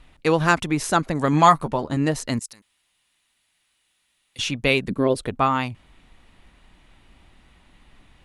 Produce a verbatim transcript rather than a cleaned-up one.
It will have to be something remarkable in this instance. She bade the girls goodbye.